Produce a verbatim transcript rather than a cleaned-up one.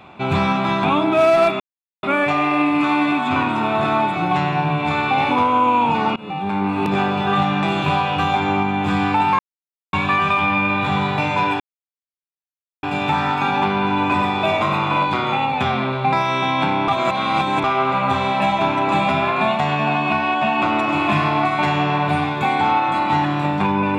On the pages of the holy